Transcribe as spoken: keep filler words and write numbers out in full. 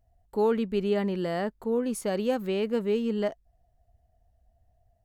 கோழி பிரியாணில கோழி சரியா வேகவே இல்ல.